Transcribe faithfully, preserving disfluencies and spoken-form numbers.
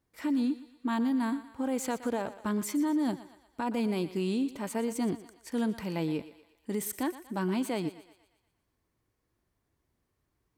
खानि मानोना फरायसाफोरा बांसिनानो बादायनाय गैयै थासारिजों सोलोंथाइ लायो, रिस्कआ बाङाइ जायो।